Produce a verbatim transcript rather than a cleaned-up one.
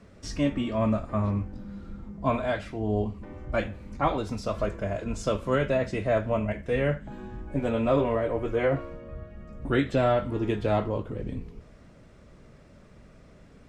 skimpy on the um on the actual like outlets and stuff like that. And so for it to actually have one right there and then another one right over there, great job, really good job, Royal Caribbean.